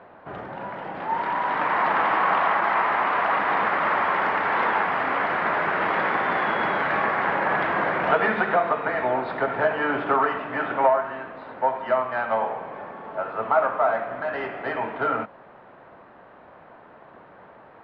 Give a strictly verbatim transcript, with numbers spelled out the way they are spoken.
The music of the Beatles continues to reach musical audiences, both young and old. As a matter of fact, many Beatles tunes